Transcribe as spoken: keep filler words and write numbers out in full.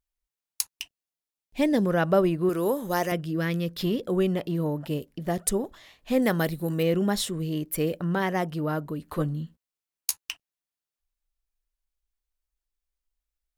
Hena mũramba wĩ igũrũ wa rangi wa nyeki wĩna ihonge ithatũ. Hena marigũ meru macuhĩte ma rangi wa ngoikoni.